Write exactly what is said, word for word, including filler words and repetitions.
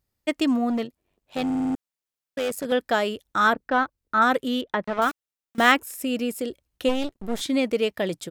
രണ്ടായിരത്തിമൂന്നിൽ Henry റേസുകൾക്കായി ആർക്കാ RE അഥവാ max സീരീസിൽ കെയ്ൽ ബുഷിനെതിരെ കളിച്ചു.